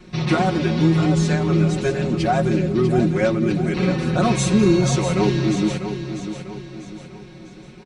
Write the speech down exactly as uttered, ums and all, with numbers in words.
Driving and moving, sailing and spinning, jiving and grooving, wailing and winning. I don't snooze, so I don't lose.